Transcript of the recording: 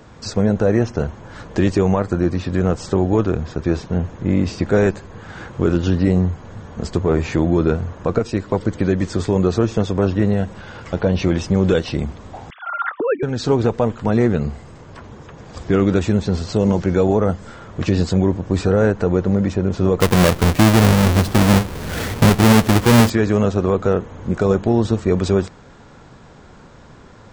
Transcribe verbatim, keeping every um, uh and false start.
С момента ареста третьего марта две тысячи двенадцатого года, соответственно, и истекает в этот же день наступающего года. Пока все их попытки добиться условно-досрочного освобождения оканчивались неудачей. Примерный срок за Панк Малевин, первую годовщину сенсационного приговора участницам группы Pussy Riot. Об этом мы беседуем с адвокатом Марком Фейгиным на студии. И на прямой телефонной связи у нас адвокат Николай Полозов и обозреватель